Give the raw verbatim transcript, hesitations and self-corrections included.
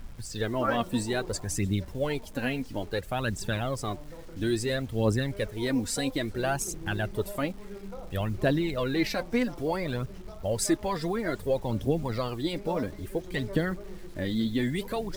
Si jamais on va en fusillade, parce que c'est des points qui traînent qui vont peut-être faire la différence entre deuxième, troisième, quatrième ou cinquième place à la toute fin. Puis on est allé, on l'a échappé le point, là. On ne sait pas jouer un trois contre trois. Moi, j'en reviens pas, là. Il faut que quelqu'un... Euh, il y a huit coachs